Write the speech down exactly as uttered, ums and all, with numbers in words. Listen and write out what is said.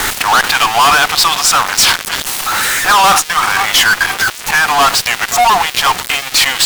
Directed a lot of episodes of Severance. Had a lot to do with it, he sure did. Had a lot to do. Before we jump into